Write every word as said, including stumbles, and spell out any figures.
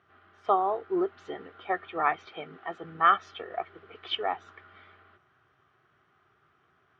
Saul Lipson characterized him as a master of the picturesque.